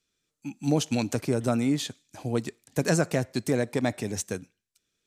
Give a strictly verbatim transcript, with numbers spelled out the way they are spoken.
most mondta ki a Dani is, hogy tehát ez a kettő, tényleg megkérdezted,